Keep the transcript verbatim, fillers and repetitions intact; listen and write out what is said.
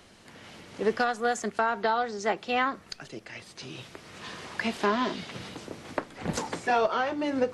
If it costs less than five dollars, does that count? I'll take iced tea. Okay, fine. So I'm in the